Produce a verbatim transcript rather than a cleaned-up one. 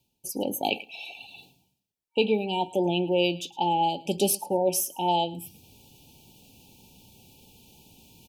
was like figuring out the language, uh, the discourse of